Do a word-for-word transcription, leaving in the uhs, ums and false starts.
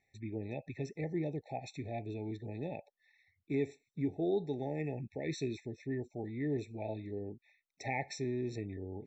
to be going up because every other cost you have is always going up. If you hold the line on prices for three or four years while your taxes and your